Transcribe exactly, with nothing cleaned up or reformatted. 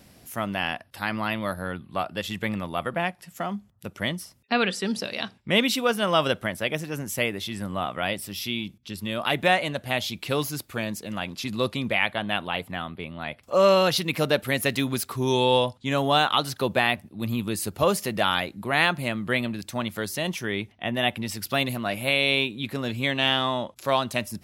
from that timeline where her lo- that she's bringing the lover back from, the prince? I would assume so, yeah. Maybe she wasn't in love with the prince. I guess it doesn't say that she's in love, right? So she just knew. I bet in the past she kills this prince and like she's looking back on that life now and being like, oh, I shouldn't have killed that prince. That dude was cool. You know what? I'll just go back when he was supposed to die, grab him, bring him to the twenty-first century, and then I can just explain to him like, hey, you can live here now. For all intents and